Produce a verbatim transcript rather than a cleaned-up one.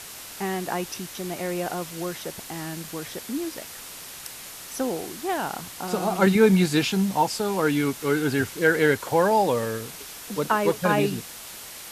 and I teach in the area of worship and worship music. So yeah. Um, so are you a musician also? Are you, or is your area choral, or what? I, what kind I, of music?